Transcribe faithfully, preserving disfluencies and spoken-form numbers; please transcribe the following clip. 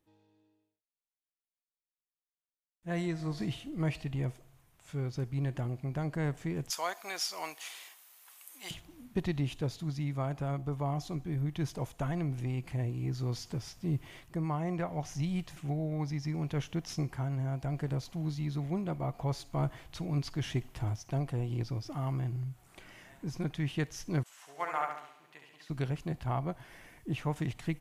Herr Jesus, ich möchte dir für Sabine danken. Danke für ihr Zeugnis und ich bitte dich, dass du sie weiter bewahrst und behütest auf deinem Weg, Herr Jesus, dass die Gemeinde auch sieht, wo sie sie unterstützen kann, Herr. Danke, dass du sie so wunderbar kostbar zu uns geschickt hast. Danke, Herr Jesus. Amen. Das ist natürlich jetzt eine Vorlage, mit der ich nicht so gerechnet habe. Ich hoffe, ich kriege